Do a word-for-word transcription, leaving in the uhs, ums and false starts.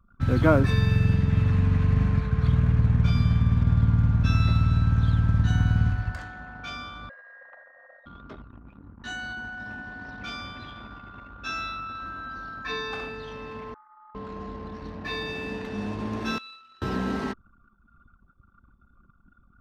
There it goes.